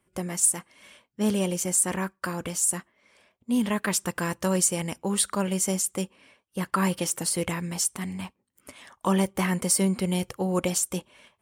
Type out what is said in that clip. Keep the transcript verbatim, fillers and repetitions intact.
vilpittömässä, veljellisessä rakkaudessa, niin rakastakaa toisianne uskollisesti ja kaikesta sydämestänne. Olettehan te syntyneet uudesti,